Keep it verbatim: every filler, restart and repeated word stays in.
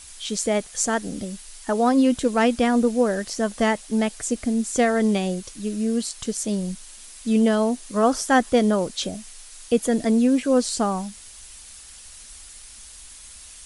she said suddenly. "I want you to write down the words of that Mexican serenade you used to sing. You know, Rosa de Noche. It's an unusual song."